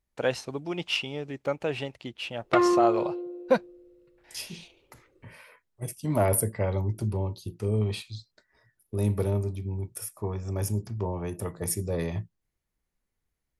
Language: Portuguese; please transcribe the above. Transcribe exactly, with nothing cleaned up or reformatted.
Traz tudo bonitinho de tanta gente que tinha passado lá. Mas que massa, cara. Muito bom aqui. Tô lembrando de muitas coisas, mas muito bom, velho, trocar essa ideia.